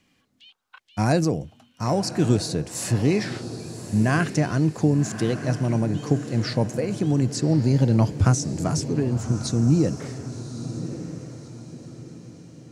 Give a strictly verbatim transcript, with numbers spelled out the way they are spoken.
Also, ausgerüstet, frisch, nach der Ankunft direkt erstmal nochmal geguckt im Shop, welche Munition wäre denn noch passend, was würde denn funktionieren?